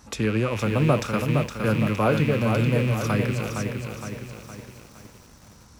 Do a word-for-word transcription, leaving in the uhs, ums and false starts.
Materie aufeinandertreffen, werden gewaltige Energiemengen freigesetzt.